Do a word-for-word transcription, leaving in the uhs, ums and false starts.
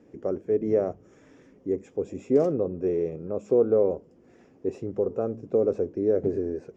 principal feria y exposición, donde no solo es importante todas las actividades que se